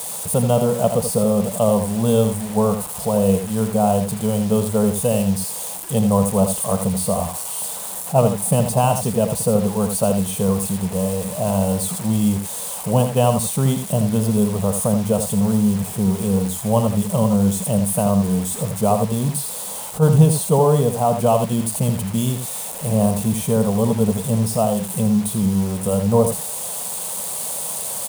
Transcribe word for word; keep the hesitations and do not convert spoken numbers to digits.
with another episode of Live, Work, Play, your guide to doing those very things in Northwest Arkansas. Have a fantastic episode that we're excited to share with you today as we went down the street and visited with our friend Justin Reed, who is one of the owners and founders of Java Dudes. Heard his story of how Java Dudes came to be, and he shared a little bit of insight into the North